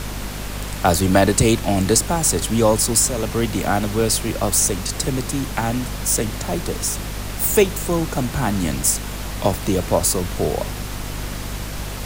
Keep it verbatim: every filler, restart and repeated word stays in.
As we meditate on this passage, we also celebrate the anniversary of Saint Timothy and Saint Titus, faithful companions of the Apostle Paul.